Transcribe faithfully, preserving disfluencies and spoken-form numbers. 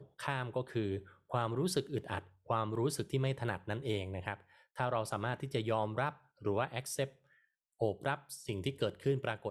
ข้ามก็คือความรู้สึกอึดอัดความรู้สึกที่ไม่ถนัดนั่นเองนะครับถ้าเราสามารถที่จะยอมรับหรือว่า accept โอบรับสิ่งที่เกิดขึ้นปรากฏ